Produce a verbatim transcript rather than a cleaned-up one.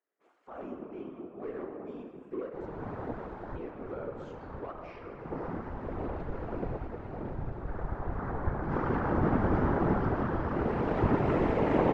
Finding where we fit in the structure.